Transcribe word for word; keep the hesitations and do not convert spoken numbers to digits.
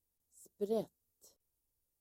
sprätt